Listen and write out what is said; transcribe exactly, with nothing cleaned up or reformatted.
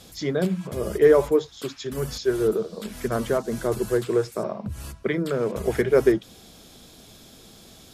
ținem. Ei au fost susținuți financiar din cadrul proiectului ăsta prin oferirea de